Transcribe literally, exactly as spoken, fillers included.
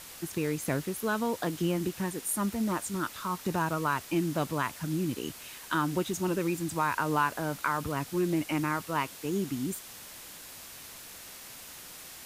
It's very surface level, again, because it's something that's not talked about a lot in the Black community, um, which is one of the reasons why a lot of our Black women and our Black babies